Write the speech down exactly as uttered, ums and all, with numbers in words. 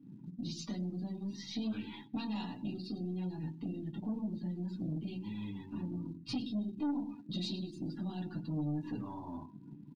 自治体もございますし、はい、まだ様子を見ながらというようなところもございますので、あの地域によっても受診率の差はあるかと思います。